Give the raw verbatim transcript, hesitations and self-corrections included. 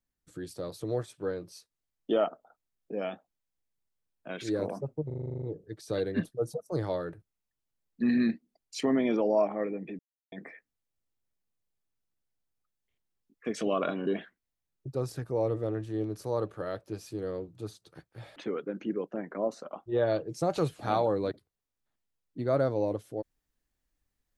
freestyle, so more sprints. Yeah, yeah. That's yeah, cool. It's definitely exciting. It's, it's definitely hard. Mm-hmm. Swimming is a lot harder than people think. It takes a lot of energy. It does take a lot of energy, and it's a lot of practice, you know, just to it than people think also. Yeah, it's not just power. Like, you got to have a lot of form.